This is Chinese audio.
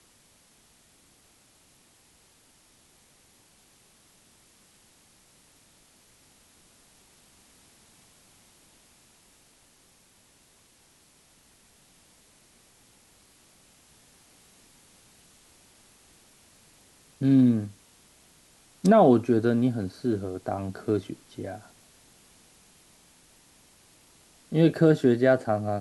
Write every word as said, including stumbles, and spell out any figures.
嗯，那我觉得你很适合当科学家，因为科学家常常